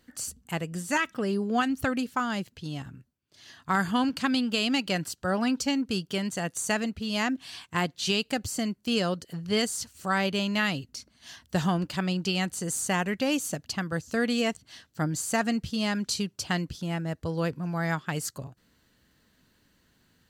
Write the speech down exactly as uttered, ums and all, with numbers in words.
at exactly one thirty-five p.m. Our homecoming game against Burlington begins at seven p.m. at Jacobson Field this Friday night. The homecoming dance is Saturday, September thirtieth from seven p.m. to ten p.m. at Beloit Memorial High School.